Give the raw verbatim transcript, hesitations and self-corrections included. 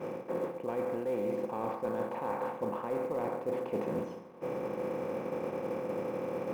like late after an attack from hyperactive kittens.